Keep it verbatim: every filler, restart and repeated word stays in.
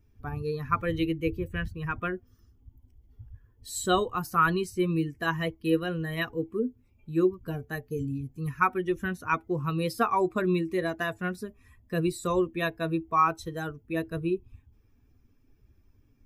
पाएंगे। यहाँ पर देखिए फ्रेंड्स, यहाँ पर सौ आसानी से मिलता है केवल नया उपयोगकर्ता के लिए। तो यहाँ पर जो फ्रेंड्स आपको हमेशा ऑफर मिलते रहता है फ्रेंड्स, कभी सौ रुपया, कभी पाँच हज़ार रुपया, कभी